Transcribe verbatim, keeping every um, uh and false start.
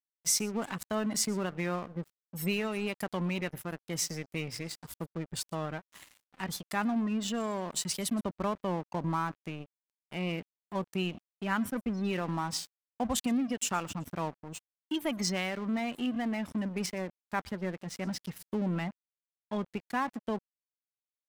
Σίγουρα, αυτό είναι σίγουρα δύο, δύο ή εκατομμύρια διαφορετικές συζητήσεις, αυτό που είπες τώρα. Αρχικά νομίζω, σε σχέση με το πρώτο κομμάτι, ε, ότι οι άνθρωποι γύρω μας, όπως και εμείς για τους άλλους ανθρώπους, ή δεν ξέρουν ή δεν έχουν μπει σε κάποια διαδικασία να σκεφτούν ότι κάτι το